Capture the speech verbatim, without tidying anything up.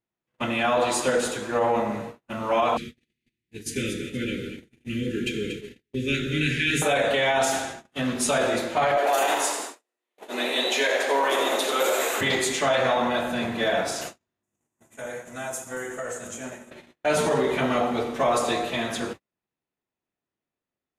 when the algae starts to grow and, and rot, it's got quite a, an odor to it. Well, that, when it has that gas inside these pipelines, and they inject taurine into it, it creates trihalomethane gas. Okay, and that's very carcinogenic. That's where we come up with prostate cancer.